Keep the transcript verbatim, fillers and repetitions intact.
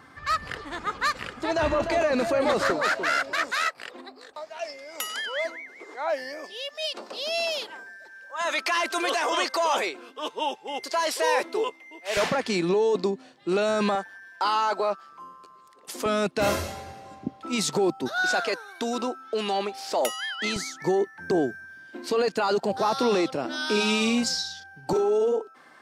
Você me derrubou querendo, não foi, moço? Caiu. Caiu. Que mentira. Ué, vem cá e tu me derruba e corre. Tu tá aí certo. Era pra aqui, lodo, lama, água, Fanta, esgoto. Isso aqui é tudo um nome só. Esgoto. Soletrado com quatro letras. Esgoto.